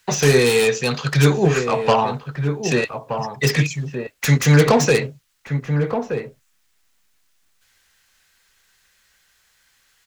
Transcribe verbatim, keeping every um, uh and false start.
C'est c'est un truc de ouf, C'est c'est un apparemment. truc de ouf, C'est, apparemment. est-ce que tu, C'est, tu, tu me le est-ce que conseilles? tu, tu, tu me le conseilles?